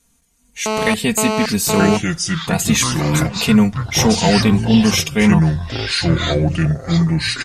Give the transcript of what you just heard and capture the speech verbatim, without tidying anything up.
Sprechen Sie bitte so, dass die Spracherkennung schon auch den Bundestrainer